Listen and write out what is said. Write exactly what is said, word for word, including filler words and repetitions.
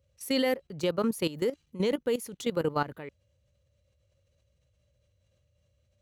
சிலர் ஜெபம் செய்து நெருப்பை சுற்றி வருவார்கள்.